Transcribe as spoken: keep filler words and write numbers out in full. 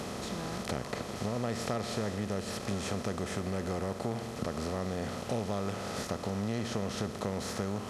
Tak, no najstarszy jak widać z pięćdziesiątego siódmego roku, tak zwany owal z taką mniejszą szybką z tyłu.